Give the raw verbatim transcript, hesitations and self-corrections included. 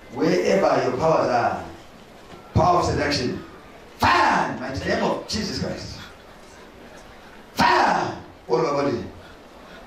Wherever your powers are, power of seduction, fire! In the name of Jesus Christ. Fire! All over body.